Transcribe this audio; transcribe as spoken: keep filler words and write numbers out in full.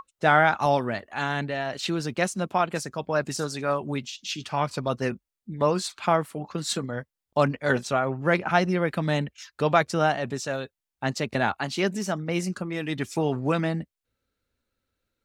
Sarah Allred, and uh, she was a guest in the podcast a couple episodes ago, which she talked about the most powerful consumer on earth. So I re- highly recommend go back to that episode and check it out. And she has this amazing community full of women